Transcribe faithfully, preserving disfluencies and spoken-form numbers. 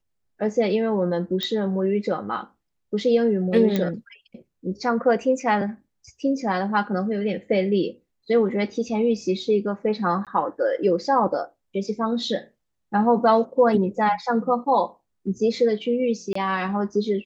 而且因为我们不是母语者嘛，不是英语母语者，所嗯以你上课听起来的听起来的话可能会有点费力，所以我觉得提前预习是一个非常好的、有效的学习方式。然后包括你在上课后，你及时的去预习啊，然后及时